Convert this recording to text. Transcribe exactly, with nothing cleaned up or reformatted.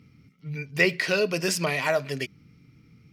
They could, but this might. I don't think they.